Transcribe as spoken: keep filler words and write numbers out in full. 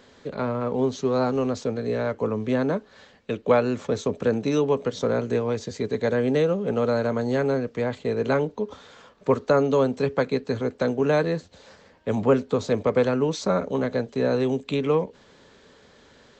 a un ciudadano de nacionalidad colombiana, el cual fue sorprendido por personal de O S siete Carabineros en hora de la mañana en el peaje de Lanco, portando en tres paquetes rectangulares envueltos en papel alusa una cantidad de un kilo